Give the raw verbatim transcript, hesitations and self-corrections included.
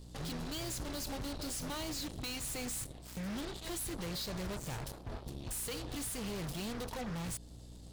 que mesmo nos momentos mais difíceis, nunca se deixa derrotar, sempre se reerguendo com mais